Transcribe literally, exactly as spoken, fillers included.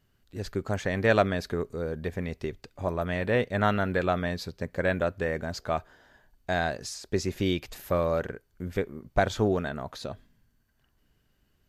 jag skulle kanske, en del av mig skulle uh, definitivt hålla med dig. En annan del av mig så tänker ändå att det är ganska uh, specifikt för v- personen också.